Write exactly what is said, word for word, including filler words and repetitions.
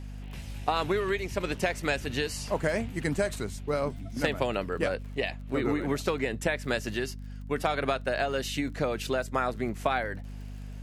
Um, we were reading some of the text messages. Okay, you can text us. Well, same phone number, yeah. but yeah, we, we, we're still getting text messages. We're talking about the L S U coach Les Miles being fired.